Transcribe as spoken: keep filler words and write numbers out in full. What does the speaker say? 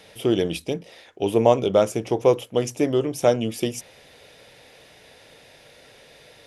söylemiştin. O zaman ben seni çok fazla tutmak istemiyorum. Sen yüksek